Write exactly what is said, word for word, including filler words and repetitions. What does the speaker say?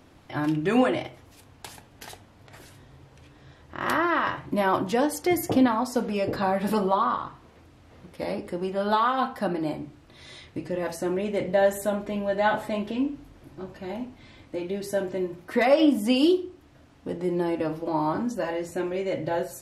I'm doing it. Ah, now justice can also be a card of the law. Okay, it could be the law coming in. We could have somebody that does something without thinking. Okay, they do something crazy with the Knight of Wands. That is somebody that does